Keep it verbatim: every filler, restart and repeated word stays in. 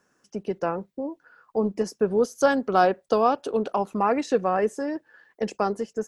die Gedanken und das Bewusstsein bleibt dort und auf magische Weise entspannt sich das